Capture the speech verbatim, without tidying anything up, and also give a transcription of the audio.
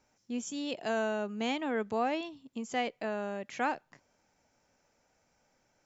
You see a man or a boy inside a truck?